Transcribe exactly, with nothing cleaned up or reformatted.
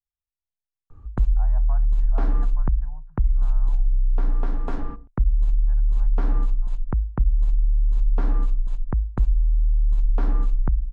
Aí apareceu, aí apareceu outro vilão, que era do Lex Luthor.